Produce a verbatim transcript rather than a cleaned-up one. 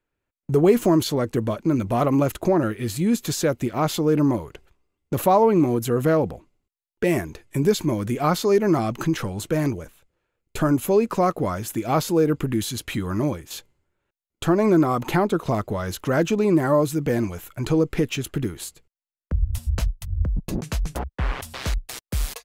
The Waveform Selector button in the bottom left corner is used to set the oscillator mode. The following modes are available. Band. In this mode, the oscillator knob controls bandwidth. Turned fully clockwise, the oscillator produces pure noise. Turning the knob counterclockwise gradually narrows the bandwidth until a pitch is produced.